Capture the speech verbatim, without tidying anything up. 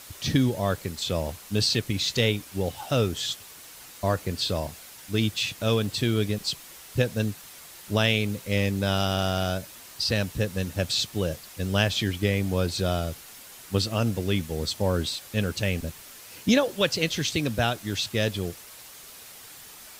to Arkansas. Mississippi State will host Arkansas. Leach oh and two against Pittman. Lane and uh, Sam Pittman have split, and last year's game was uh, was unbelievable as far as entertainment. You know what's interesting about your schedule?